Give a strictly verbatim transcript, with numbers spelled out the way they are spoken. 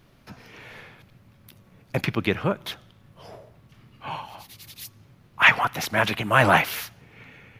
And people get hooked. Oh, I want this magic in my life.